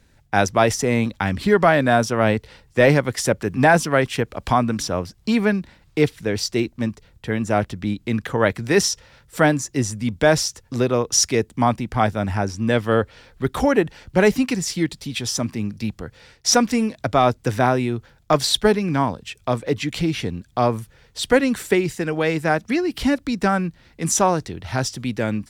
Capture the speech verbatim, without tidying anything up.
as by saying, I'm hereby a Nazirite, they have accepted Naziriteship upon themselves, even if their statement turns out to be incorrect. This, friends, is the best little skit Monty Python has never recorded, but I think it is here to teach us something deeper, something about the value of spreading knowledge, of education, of spreading faith in a way that really can't be done in solitude, has to be done